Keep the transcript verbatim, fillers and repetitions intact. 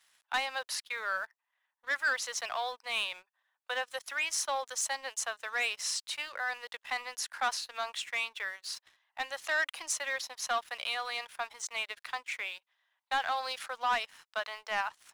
I am obscure. Rivers is an old name, but of the three sole descendants of the race, two earn the dependence crust among strangers, and the third considers himself an alien from his native country, not only for life but in death.